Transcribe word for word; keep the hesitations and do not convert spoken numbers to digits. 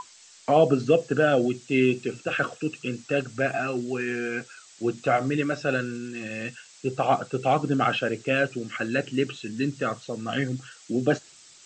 آه بالضبط بقى، وت تفتحي خطوط إنتاج بقى و وتعملي مثلًا آه، تتع تتعاقدي مع شركات ومحلات لبس اللي أنتِ هتصنّعيهم وبس.